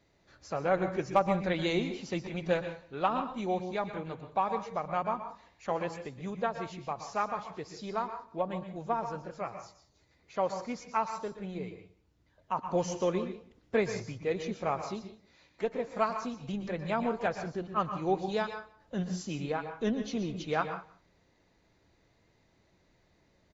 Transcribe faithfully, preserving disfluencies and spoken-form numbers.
să aleagă câțiva dintre ei și să-i trimită la Antiohia împreună cu Pavel și Barnaba și au ales pe Iuda, și Barsaba și pe Sila, oameni cu vază între frați. Și au scris astfel prin ei: apostolii, prezbiterii și frații, către frații dintre neamuri care sunt în Antiohia, în Siria, în Cilicia,